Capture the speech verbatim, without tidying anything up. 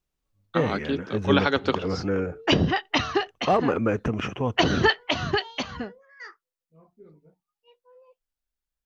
اه ايه يعني اكيد كل حاجة أزمة يعني ما بتخلص. احنا. اه ما, ما انت مش هتقعد طول.